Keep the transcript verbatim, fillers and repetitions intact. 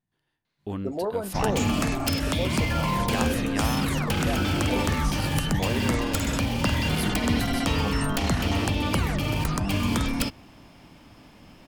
Und äh, vor allem Jahr für Jahr Gebäude.